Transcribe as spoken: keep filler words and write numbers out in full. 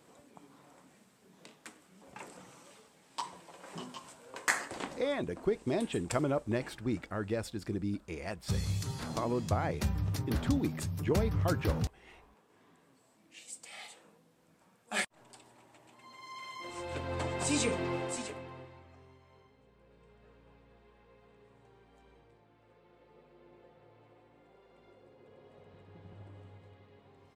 And a quick mention, coming up next week, our guest is going to be Eadze, followed by, in two weeks, Joy Harjo. She's dead. Seizure! Seizure!